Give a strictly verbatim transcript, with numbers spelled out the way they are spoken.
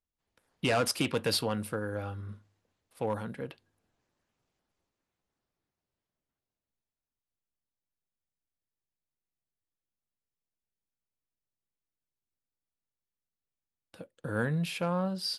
Yeah, let's keep with this one for um four hundred. The Earnshaws?